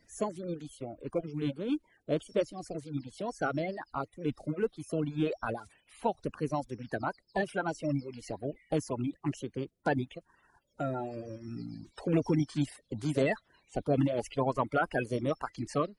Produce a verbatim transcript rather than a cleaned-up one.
sans inhibition. Et comme je vous l'ai dit, l'excitation sans inhibition, ça amène à tous les troubles qui sont liés à la forte présence de glutamate, inflammation au niveau du cerveau, insomnie, anxiété, panique, euh, troubles cognitifs divers. Ça peut amener à la sclérose en plaques, Alzheimer, Parkinson,